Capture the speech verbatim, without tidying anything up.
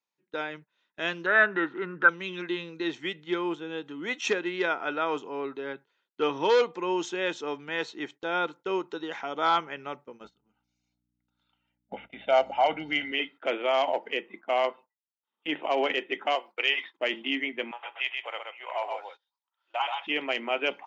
time. And then there's intermingling, there's videos, and it, which Sharia allows all that. The whole process of mass iftar totally haram and not permissible. Mufti Saab, how do we make qaza of etikaf if our etikaf breaks by leaving the masjid for a few hours? Last year, my mother